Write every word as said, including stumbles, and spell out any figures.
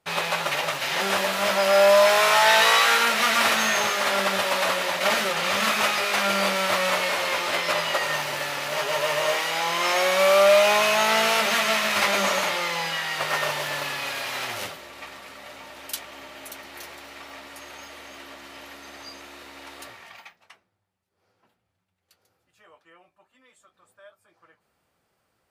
Dicevo che un pochino di sottosterzo in quelle